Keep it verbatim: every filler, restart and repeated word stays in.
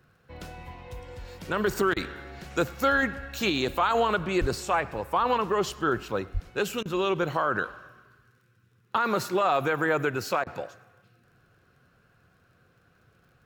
Number three, the third key, if I want to be a disciple, if I want to grow spiritually, this one's a little bit harder. I must love every other disciple.